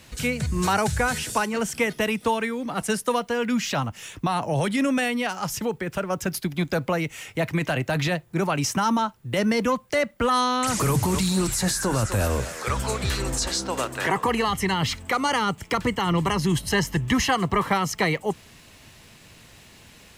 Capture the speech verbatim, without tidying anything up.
Maroka, španělské teritorium a cestovatel Dušan má o hodinu méně a asi o dvacet pět stupňů tepleji, jak my tady. Takže kdo valí s náma, jdeme do tepla. Krokodýl cestovatel. Krokodýl cestovatel. Krokodýláci, náš kamarád, kapitán obrazů z cest Dušan Procházka je op...